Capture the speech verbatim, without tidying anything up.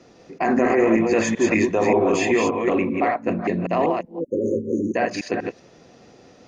Han de realitzar estudis d'avaluació de l'impacte ambiental de les activitats sectorials.